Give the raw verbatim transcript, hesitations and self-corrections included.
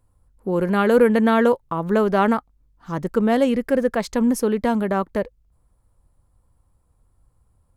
ஒரு நாளோ ரெண்டு நாளோ அவ்வளவு தானாம், அதுக்கு மேல இருக்குறது கஷ்டம்னு சொல்லிட்டாங்க டாக்டர்.